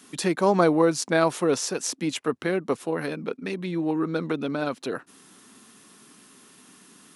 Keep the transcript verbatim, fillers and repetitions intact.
You take all my words now for a set speech prepared beforehand, but maybe you will remember them after.